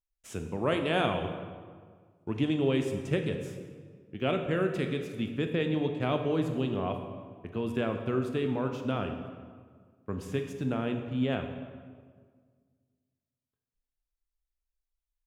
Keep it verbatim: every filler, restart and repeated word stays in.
But right now, we're giving away some tickets. We got a pair of tickets to the fifth annual Cowboys Wing Off. It goes down Thursday, March ninth, from six to nine p.m.